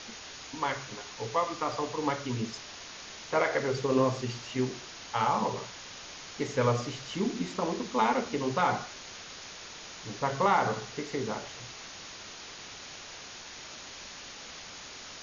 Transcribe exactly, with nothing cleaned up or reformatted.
máquina, ou qual a habilitação para o maquinista? Será que a pessoa não assistiu a aula? Porque se ela assistiu, isso está muito claro aqui, não está? Não está claro? O que vocês acham?